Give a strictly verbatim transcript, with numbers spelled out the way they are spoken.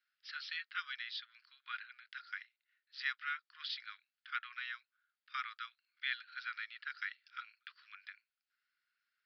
सासे थाबायनाय सुबुंखौ बारहोनो थाखाय जेब्रा क्रसिंआव थाद'नायाव भारतआव बेल होजानायनि थाखाय आं दुखु मोनदों।